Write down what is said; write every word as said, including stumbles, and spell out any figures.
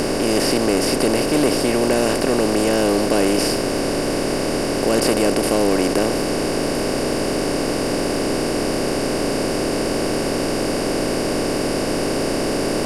Y decime, si tenés que elegir una gastronomía de un país, ¿cuál sería tu favorita?